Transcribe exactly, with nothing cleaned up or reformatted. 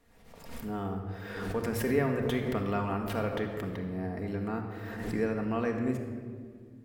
ஒருத்தன் சரியாக வந்து ட்ரீட் பண்ணல, அவனை அன்ஃபேராக ட்ரீட் பண்ணுறீங்க, இல்லைன்னா இதில் நம்மளால் எதுவுமே